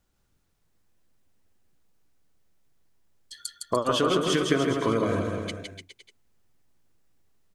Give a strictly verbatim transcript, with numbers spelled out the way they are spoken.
اه، شغال في شركة هنا في القاهرة يعني.